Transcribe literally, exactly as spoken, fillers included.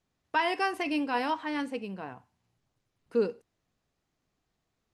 빨간색인가요? 하얀색인가요? 그